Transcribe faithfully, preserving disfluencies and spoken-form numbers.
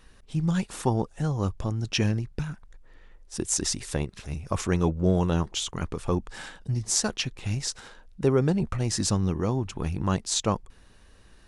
He might fall ill upon the journey back, said Sissy faintly, offering a worn-out scrap of hope, and in such a case there are many places on the road where he might stop.